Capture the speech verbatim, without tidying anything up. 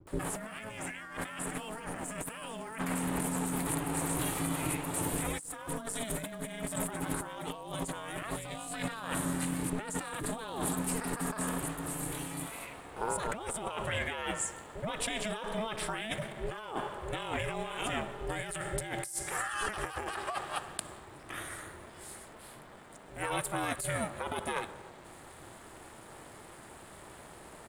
You want to change it up? You want to trade? No. No, you don't want to. My hands are dicks. Yeah, let's play that too. How about that?